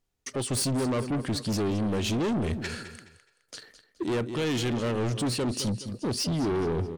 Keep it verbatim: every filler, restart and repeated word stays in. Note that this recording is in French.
je pense aussi bien ma peau que ce qu'ils avaient imaginé, mais... Et après, j'aimerais rajouter aussi un petit point aussi, euh,